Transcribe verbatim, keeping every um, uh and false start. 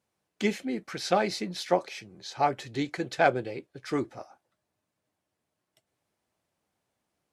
Give me precise instructions how to decontaminate the trooper.